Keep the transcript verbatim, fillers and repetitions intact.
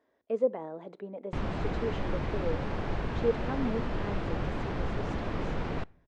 Isabel had been at this institution before. She had come with Pansy to see the sisters.